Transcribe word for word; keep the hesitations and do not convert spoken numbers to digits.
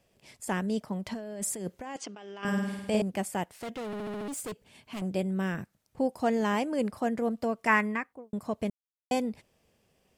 สามีของเธอสืบราชบัลลังก์เป็นกษัตริย์เฟเดริกที่สิบแห่งเดนมาร์กผู้คนหลายหมื่นคนรวมตัวกันณกรุงโคเปนเฮเกน